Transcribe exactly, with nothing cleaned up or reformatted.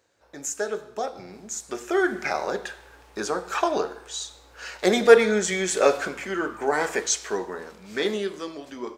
Instead of buttons, the third palette is our colors. Anybody who's used a computer graphics program, many of them will do a